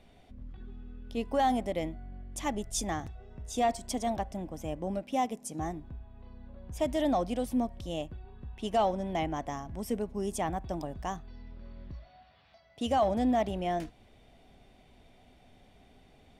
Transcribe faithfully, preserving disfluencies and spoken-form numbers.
길고양이들은 차 밑이나 지하 주차장 같은 곳에 몸을 피하겠지만 새들은 어디로 숨었기에 비가 오는 날마다 모습을 보이지 않았던 걸까? 비가 오는 날이면